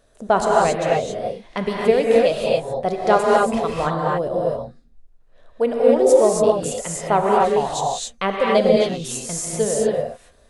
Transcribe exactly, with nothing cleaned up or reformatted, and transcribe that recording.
butter gradually, and be very careful that it does not become like oil. When all is well mixed and thoroughly hot, add the lemon juice and serve.